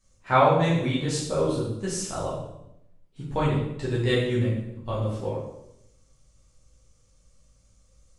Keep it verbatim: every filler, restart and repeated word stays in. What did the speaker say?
How may we dispose of this fellow?" He pointed to the dead eunuch upon the floor.